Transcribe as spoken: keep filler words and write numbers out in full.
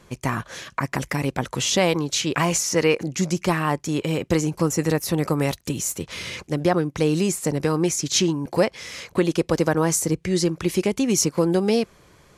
a calcare i palcoscenici, a essere giudicati e presi in considerazione come artisti. Ne abbiamo in playlist, ne abbiamo messi cinque, quelli che potevano essere più esemplificativi secondo me